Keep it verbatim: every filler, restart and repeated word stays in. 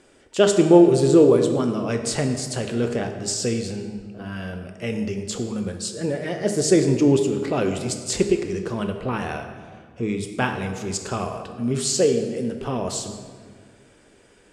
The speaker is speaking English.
Justin Walters is always one that I tend to take a look at the season um, ending tournaments. And as the season draws to a close, he's typically the kind of player who's battling for his card. And we've seen in the past